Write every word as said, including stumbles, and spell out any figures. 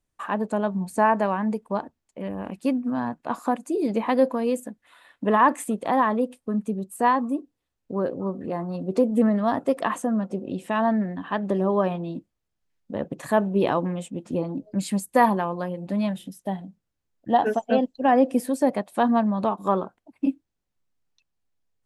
حد طلب مساعدة وعندِك وقت، آآ أكيد ما اتأخرتيش، دي حاجة كويسة، بالعكس يتقال عليكِ كنتِ بتساعدي و ويعني بتدّي من وقتِك أحسن ما تبقي فعلًا حد اللي هو يعني ب بتخبّي أو مش بت يعني مش مستاهلة والله، الدنيا مش مستاهلة. لأ، فهي اللي بالضبط. بتقول عليكِ سوسة كانت فاهمة الموضوع غلط.